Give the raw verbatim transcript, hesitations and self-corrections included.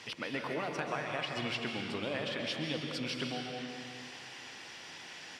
Ich meine, in der Corona-Zeit herrschte so eine Stimmung, so, ne? Herrschte in Schulen ja wirklich so eine Stimmung.